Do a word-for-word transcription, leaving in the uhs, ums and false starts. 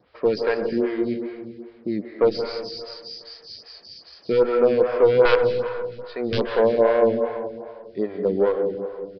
first entry, first Singapore in the world.